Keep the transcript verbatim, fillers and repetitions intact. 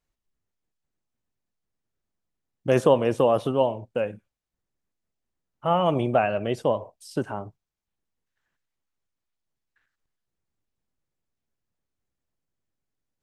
没错没错，是 wrong，对。啊，明白了，没错，是他。